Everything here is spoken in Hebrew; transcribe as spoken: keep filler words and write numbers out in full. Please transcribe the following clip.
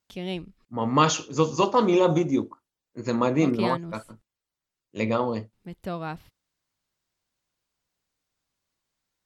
מכירים. ממש, זאת, זאת המילה בדיוק. זה מדהים, אוקיינוס. לא ככה. לגמרי. מטורף.